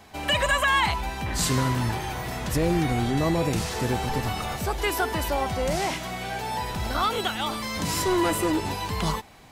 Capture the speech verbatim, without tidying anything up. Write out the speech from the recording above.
てください。ちなみに全部今まで言ってることだから。さてさてさて、なんだよ。すんません。バ